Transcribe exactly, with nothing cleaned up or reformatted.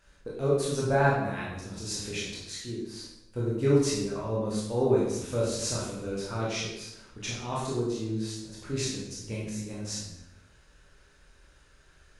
That Oates was a bad man is not a sufficient excuse, for the guilty are almost always the first to suffer those hardships which are afterwards used as precedents against the innocent.